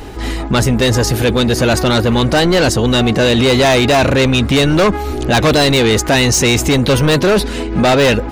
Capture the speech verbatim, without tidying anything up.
más intensas y frecuentes en las zonas de montaña. La segunda mitad del día ya irá remitiendo. La cota de nieve está en seiscientos metros. Va a haber